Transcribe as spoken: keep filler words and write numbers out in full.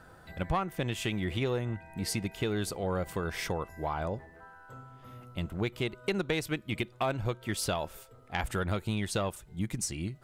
And upon finishing your healing, you see the killer's aura for a short while. And Wicked, in the basement, you can unhook yourself. After unhooking yourself, you can see